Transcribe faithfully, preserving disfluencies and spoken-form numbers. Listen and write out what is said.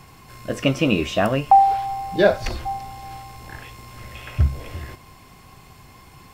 Let's continue, shall we? Yes.